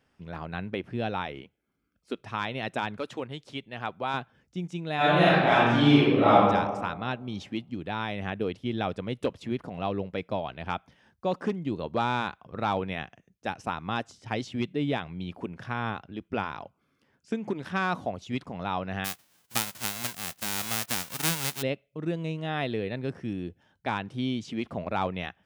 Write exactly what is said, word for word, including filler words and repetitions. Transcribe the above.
เหล่านั้นไปเพื่ออะไรสุดท้ายเนี่ยอาจารย์ก็ชวนให้คิดนะครับว่าจริงๆแล้วเนี่ยการที่เราจะสามารถมีชีวิตอยู่ได้นะฮะโดยที่เราจะไม่จบชีวิตของเราลงไปก่อนนะครับก็ขึ้นอยู่กับว่าเราเนี่ยจะสามารถใช้ชีวิตได้อย่างมีคุณค่าหรือเปล่าซึ่งคุณค่าของชีวิตของเรานะฮะบางครั้งมันอาจจะมาจากเรื่องเล็กๆเรื่องง่ายๆเลยนั่นก็คือการที่ชีวิตของเราเนี่ย